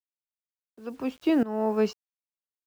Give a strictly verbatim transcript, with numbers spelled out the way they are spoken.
запусти новости